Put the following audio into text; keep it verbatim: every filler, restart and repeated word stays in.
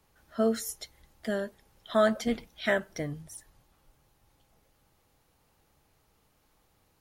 Host the Haunted Hamptons.